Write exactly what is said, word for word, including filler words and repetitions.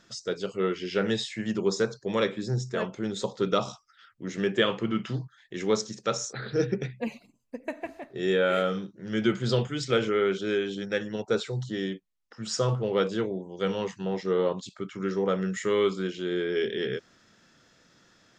C'est-à-dire que j'ai jamais suivi de recette. Pour moi, la cuisine, c'était un Ouais. peu une sorte d'art où je mettais un peu de tout et je vois ce qui se passe. Et, euh, mais de plus en plus, là, je- j'ai, j'ai une alimentation qui est plus simple, on va dire, où vraiment je mange un petit peu tous les jours la même chose et j'ai,